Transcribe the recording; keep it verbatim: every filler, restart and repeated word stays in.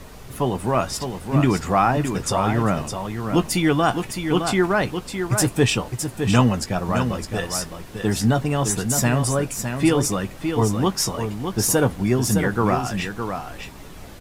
full of rust, full of rust into a drive into a that's drive all your own. All your own. Look to your left. Look to your, Look left. To your right. Look to your right. It's official. It's official. No one's got a ride, no like, this. ride like this. There's nothing else There's that nothing sounds else like, that sounds feels like, like feels or, like looks like or looks the set of wheels, in, your set of wheels in your garage.